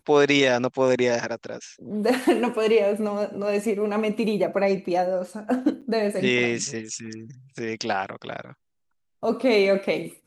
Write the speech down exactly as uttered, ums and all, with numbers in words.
podría, no podría dejar atrás. No podrías no, no decir una mentirilla por ahí piadosa de vez en Sí, cuando. sí, sí, sí, claro, claro. Ok, ok.